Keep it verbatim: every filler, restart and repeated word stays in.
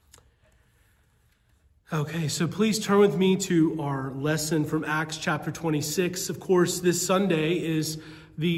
Okay, so please turn with me to our lesson from Acts chapter twenty-six. Of course, this Sunday is the